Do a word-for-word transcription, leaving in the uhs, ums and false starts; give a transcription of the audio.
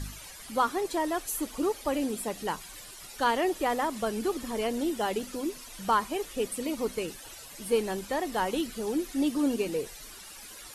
वाहन चालक सुखरूपपणे निसटला, कारण त्याला बंदूकधाऱ्यांनी गाडीतून बाहेर खेचले होते, जे नंतर गाडी घेऊन निघून गेले.